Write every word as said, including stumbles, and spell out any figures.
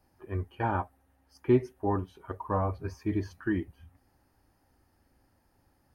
In cap skateboards across a city street.